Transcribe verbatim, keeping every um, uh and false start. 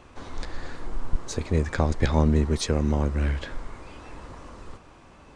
So you can hear the cars behind me, which are on my road.